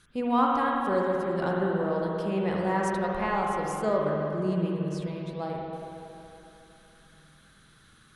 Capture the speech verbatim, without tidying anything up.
He walked on further through the underworld and came at last to a palace of silver, gleaming in the strange light.